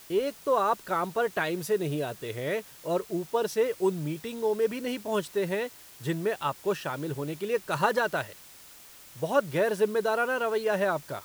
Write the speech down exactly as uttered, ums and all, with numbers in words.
एक तो आप काम पर टाइम से नहीं आते हैं और ऊपर से उन मीटिंगों में भी नहीं पहुंचते हैं जिनमें आपको शामिल होने के लिए कहा जाता है। बहुत गैर जिम्मेदाराना रवैया है आपका।